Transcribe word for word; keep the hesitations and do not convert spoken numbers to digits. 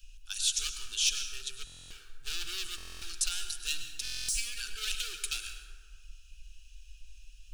I struck on the sharp edge of a rolled over a couple of times, then disappeared under a hay cutter.